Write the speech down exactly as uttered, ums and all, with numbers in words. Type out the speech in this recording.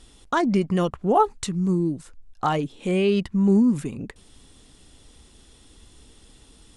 I did not want to move. I hate moving.